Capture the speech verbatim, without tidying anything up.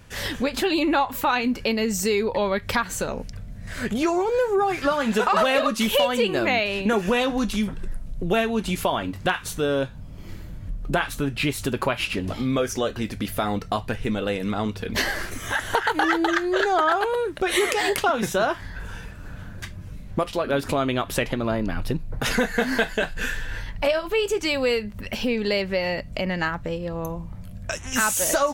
Which will you not find in a zoo or a castle? You're on the right lines of oh, where would you find them? Me. No, where would you where would you find? That's the that's the gist of the question. Most likely to be found up a Himalayan mountain. No, but you're getting closer. Much like those climbing up said Himalayan mountain. It'll be to do with who live in an abbey or abbot. So